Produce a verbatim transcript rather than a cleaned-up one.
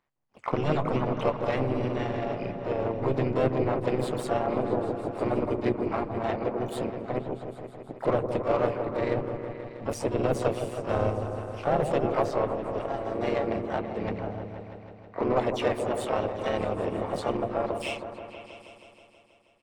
كلنا كنا متوقعين آه، وجود امبابي مع فينيسيوس هيعملوا، وكمان رودريجو معاهم هيعملوا موسم حلو، الكرة هتبقى رايحة جاية. بس للأسف آه، مش عارف ايه اللي حصل، أنانية من حد منها، كل واحد شايف نفسه على التاني، ولا ايه اللي حصل متعرفش.